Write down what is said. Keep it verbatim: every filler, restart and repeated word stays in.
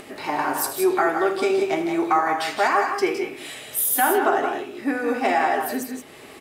the past. You are looking and you are attracting somebody who has